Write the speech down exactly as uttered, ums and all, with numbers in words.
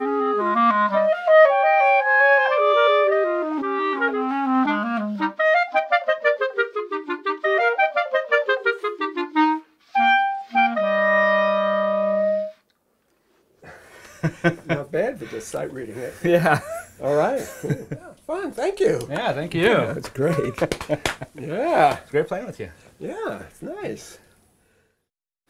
Not bad for just sight reading it. Yeah. All right. Cool. Yeah, fun. Thank you. Yeah, thank you. Yeah, that's great. Yeah. It's great playing with you. Yeah, it's nice.